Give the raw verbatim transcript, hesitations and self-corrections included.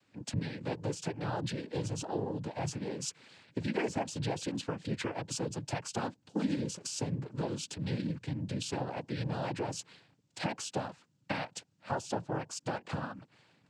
to me that this technology is as old as it is. If you guys have suggestions for future episodes of Tech Stuff, please send those to me. You can do so at the email address techstuff at howstuffworks dot com.